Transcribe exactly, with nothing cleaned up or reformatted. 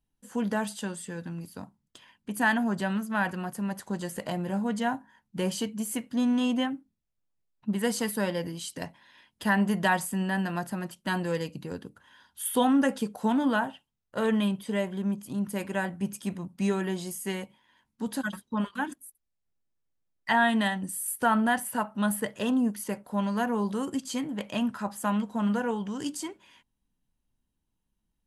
Full ders çalışıyordum Gizo. Bir tane hocamız vardı, matematik hocası Emre Hoca. Dehşet disiplinliydi. Bize şey söyledi işte. Kendi dersinden de matematikten de öyle gidiyorduk. Sondaki konular, örneğin türev, limit, integral, bitki bu- biyolojisi, bu tarz konular aynen standart sapması en yüksek konular olduğu için ve en kapsamlı konular olduğu için